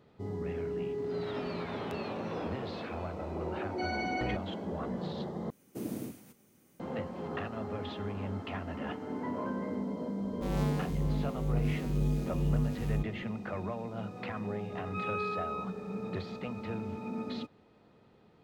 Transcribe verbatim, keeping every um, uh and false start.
Rarely. This, however, will happen just once. Fifth anniversary in Canada. And in celebration, the limited edition Corolla, Camry, and Tercel. Distinctive